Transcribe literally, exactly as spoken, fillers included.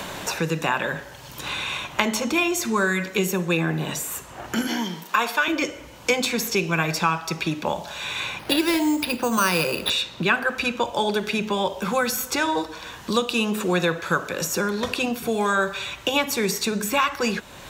for the better. And today's word is awareness. I find it interesting when I talk to people, even people my age, younger people, older people, who are still looking for their purpose or looking for answers to exactly